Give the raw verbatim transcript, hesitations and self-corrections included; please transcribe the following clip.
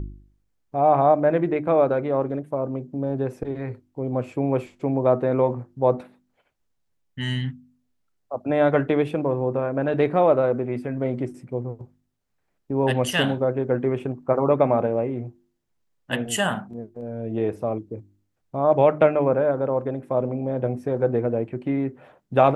हाँ हाँ, मैंने भी देखा हुआ था कि ऑर्गेनिक फार्मिंग में जैसे कोई मशरूम वशरूम उगाते हैं लोग बहुत। हम्म। अपने यहाँ कल्टीवेशन बहुत होता है, मैंने देखा हुआ था अभी रिसेंट में ही किसी को तो, कि वो अच्छा। मशरूम उगा के कल्टीवेशन करोड़ों कमा रहे हैं भाई। अच्छा। अ, ये साल के। हाँ बहुत टर्नओवर है अगर ऑर्गेनिक फार्मिंग में ढंग से अगर देखा जाए, क्योंकि ज़्यादा